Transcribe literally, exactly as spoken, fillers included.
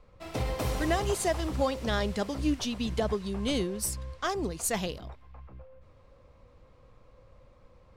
For ninety-seven point nine W G B W News, I'm Lisa Hale.